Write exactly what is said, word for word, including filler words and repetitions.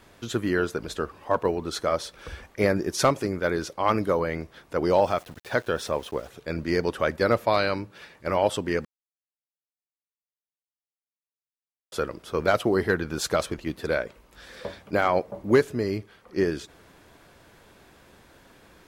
of years that Mister Harper will discuss, and it's something that is ongoing that we all have to protect ourselves with and be able to identify them and also be able to them. So that's what we're here to discuss with you today. Now, with me is